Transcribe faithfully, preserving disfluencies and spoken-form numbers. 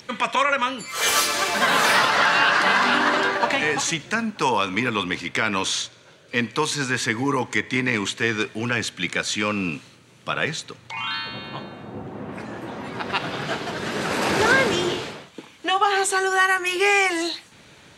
Un pastor alemán. Okay. Eh, si tanto admira a los mexicanos, entonces de seguro que tiene usted una explicación para esto. Dani, ¿no vas a saludar a Miguel?